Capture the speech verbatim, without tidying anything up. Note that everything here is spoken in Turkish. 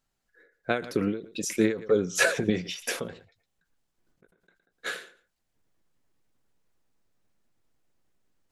Her türlü pisliği yaparız büyük ihtimal.